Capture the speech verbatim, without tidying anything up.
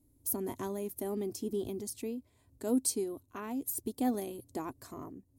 on the L A film and T V industry, go to I speak L A dot com.